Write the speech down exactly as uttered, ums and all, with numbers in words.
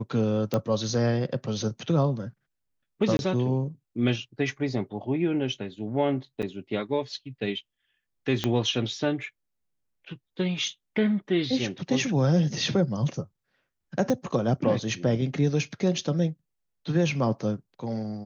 Porque da Prozis é, a Prozis é de Portugal, não é? Pois exato. Portanto, Mas tens, por exemplo, o Rui Unas, tens o Bond, tens o Tiagovski, tens, tens o Alexandre Santos. Tu tens tanta tens, gente. tens Podes... bué, tens bué malta. Até porque, olha, a Não é Prozis que. pega em criadores pequenos também. Tu vês malta com